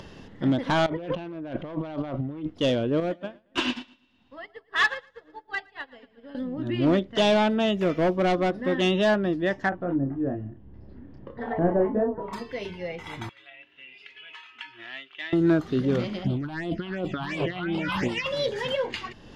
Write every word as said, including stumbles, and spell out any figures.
અમે ખાવા બેઠા ને તો ઠોબરા બાપ મૂચ્યા જોવો તો મૂચ્યા નહીં જો ઠોબરા બાપ તો કઈ છે નહીં દેખાતો નહીં જો અહીંયા ક્યાંય નથી જો હમણાં અહીં પડ્યો તો અહીં ક્યાંય નથી